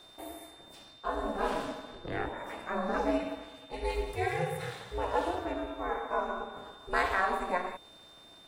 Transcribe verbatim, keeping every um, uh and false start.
Yeah. I love it. And then here's my other favorite part of my house again.